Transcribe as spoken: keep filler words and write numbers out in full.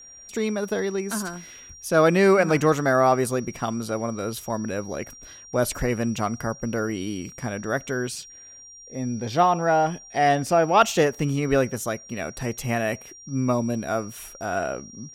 stream at the very least. Uh-huh. So I knew, and like George Romero obviously becomes uh, one of those formative like Wes Craven, John Carpenter-y kind of directors in the genre. And so I watched it thinking it'd be like this like, you know, Titanic moment of uh,